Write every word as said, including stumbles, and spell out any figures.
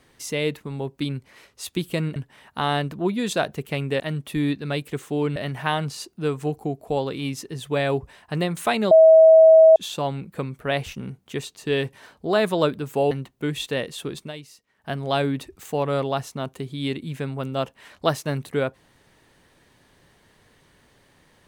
said when we've been speaking, and we'll use that to kind of into the microphone, enhance the vocal qualities as well, and then finally some compression just to level out the volume and boost it so it's nice and loud for our listener to hear even when they're listening through a